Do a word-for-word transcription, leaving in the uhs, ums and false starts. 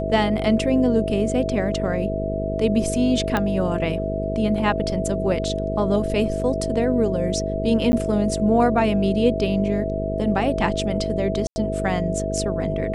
Then, entering the Lucchese territory, they besieged Camaiore, the inhabitants of which, although faithful to their rulers, being influenced more by immediate danger than by attachment to their distant friends, surrendered.